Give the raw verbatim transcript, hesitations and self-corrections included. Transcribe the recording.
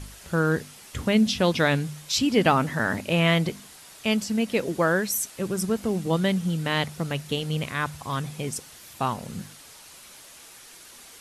her twin children, cheated on her. And and to make it worse, it was with a woman he met from a gaming app on his phone.